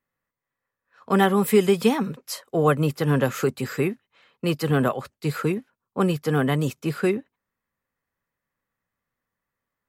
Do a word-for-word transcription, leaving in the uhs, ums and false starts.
Och när hon fyllde jämnt år nittonhundrasjuttiosju, nittonhundraåttiosju och nittonhundranittiosju